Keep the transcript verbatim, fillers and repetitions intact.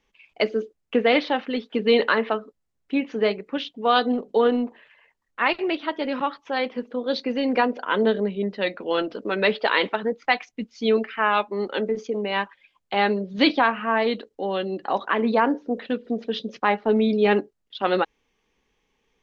Es ist gesellschaftlich gesehen einfach viel zu sehr gepusht worden und eigentlich hat ja die Hochzeit historisch gesehen einen ganz anderen Hintergrund. Man möchte einfach eine Zwecksbeziehung haben, ein bisschen mehr ähm, Sicherheit und auch Allianzen knüpfen zwischen zwei Familien. Schauen wir mal